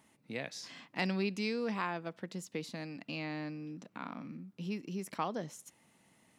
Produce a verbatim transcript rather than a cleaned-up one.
Yes. And we do have a participation, and um, he he's called us